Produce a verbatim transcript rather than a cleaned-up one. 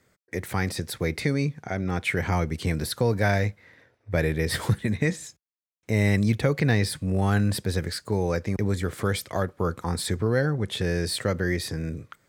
It finds its way to me. I'm not sure how I became the skull guy, but it is what it is. And you tokenize one specific skull. I think it was your first artwork on Super Rare, which is Strawberries and